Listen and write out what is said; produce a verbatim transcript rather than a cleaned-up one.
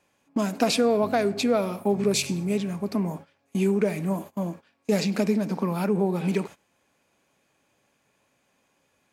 まあ多少若いうちは大風呂敷に見えるようなことも言うぐらいの野心家的なところがある方が魅力。